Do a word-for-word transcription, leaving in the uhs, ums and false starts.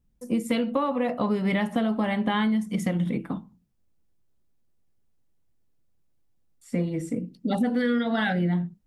y ser pobre o vivir hasta los cuarenta años y ser rico. Sí, sí. Vas a tener una buena vida.